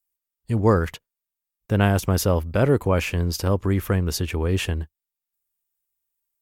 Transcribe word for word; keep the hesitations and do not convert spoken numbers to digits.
It worked. Then I asked myself better questions to help reframe the situation.